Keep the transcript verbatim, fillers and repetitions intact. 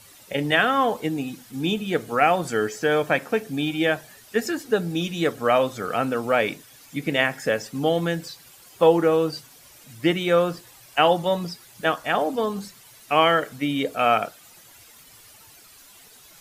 And now in the media browser, so if I click media, this is the media browser on the right. You can access moments, photos, videos, albums. Now albums are the uh,